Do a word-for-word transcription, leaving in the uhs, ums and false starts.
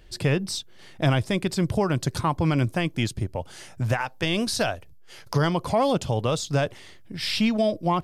kids. And I think it's important to compliment and thank these people. That being said, Grandma Carla told us that she won't want